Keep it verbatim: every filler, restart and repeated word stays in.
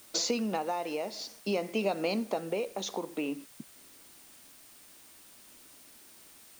signe d'Àries i antigament també Escorpí.